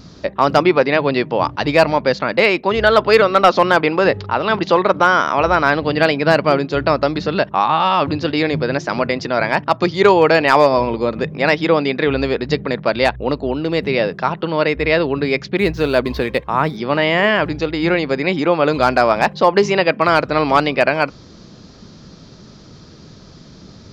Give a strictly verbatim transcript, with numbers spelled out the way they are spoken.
அவன் தம்பி பார்த்தீங்கன்னா கொஞ்சம் இப்போ அதிகாரமாக பேசுகிறான். டே கொஞ்சம் நாளில் போயிடும் தான் நான் சொன்னேன் அப்படின்போது அதெல்லாம் அப்படி சொல்கிறது தான், அவ்வளோதான், நான் கொஞ்ச நாள் இங்கே தான் இருப்பேன் அப்படின்னு சொல்லிட்டு அவன் தம்பி சொல்ல ஆ அப்படின்னு சொல்லிட்டு ஹீரோனி பார்த்தீங்கன்னா செம்ம டென்ஷன் வராங்க. அப்போ ஹீரோவோட ஞாபகம் அவங்களுக்கு வருது. ஏன்னா ஹீரோ வந்து இன்டர்வியூல இருந்து ரிஜெக்ட் பண்ணிருப்பார் இல்லையா, உனக்கு ஒன்றுமே தெரியாது, கார்ட்டூன் வரைய தெரியாது, ஒன்று எக்ஸ்பீரியன்ஸ் இல்லை அப்படின்னு சொல்லிட்டு ஆ இவனே அப்படின்னு சொல்லிட்டு ஹீரோனி பார்த்தீங்கன்னா ஹீரோ மேலும் காண்டாவாங்க. ஸோ அப்படியே சீனை கட் பண்ணால் அடுத்த நாள் மார்னிங் காட்டுறாங்க.